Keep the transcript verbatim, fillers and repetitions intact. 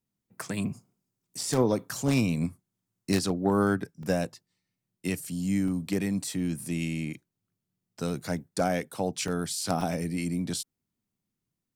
Clean. So like clean is a word that if you get into the the like diet culture side, eating just